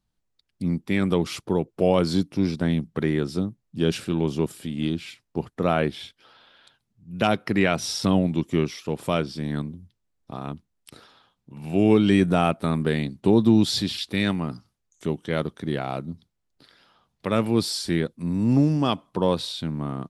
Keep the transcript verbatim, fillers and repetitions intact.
entenda os propósitos da empresa e as filosofias por trás da criação do que eu estou fazendo, tá? Vou lhe dar também todo o sistema que eu quero criado para você, numa próxima